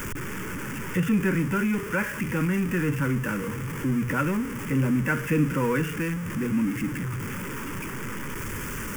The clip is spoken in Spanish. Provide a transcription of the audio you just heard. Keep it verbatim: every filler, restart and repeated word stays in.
Es un territorio prácticamente deshabitado, ubicado en la mitad centro-oeste del municipio.